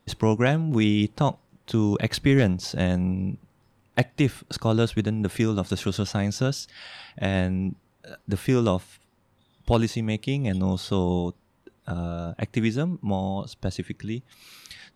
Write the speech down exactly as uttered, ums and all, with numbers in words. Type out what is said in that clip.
this program, we talk to experienced and active scholars within the field of the social sciences and the field of policy making and also uh, activism, more specifically,